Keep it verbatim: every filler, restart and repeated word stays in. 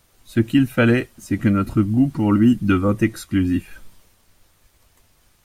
Ce qu'il fallait, c'est que notre goût pour lui devint exclusif.